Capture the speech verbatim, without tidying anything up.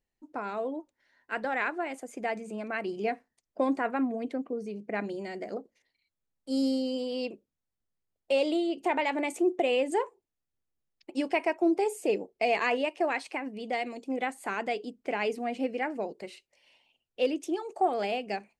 Paulo, adorava essa cidadezinha Marília, contava muito, inclusive, para mim, né, dela. E ele trabalhava nessa empresa, e o que é que aconteceu? É, aí é que eu acho que a vida é muito engraçada e traz umas reviravoltas. Ele tinha um colega